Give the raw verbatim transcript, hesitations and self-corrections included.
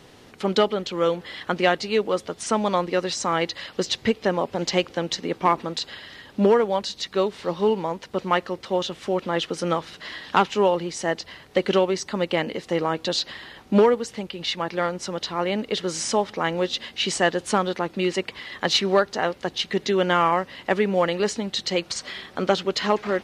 from Dublin to Rome, and the idea was that someone on the other side was to pick them up and take them to the apartment. Maura wanted to go for a whole month, but Michael thought a fortnight was enough. After all, he said, they could always come again if they liked it. Maura was thinking she might learn some Italian. It was a soft language. She said it sounded like music, and she worked out that she could do an hour every morning listening to tapes, and that would help her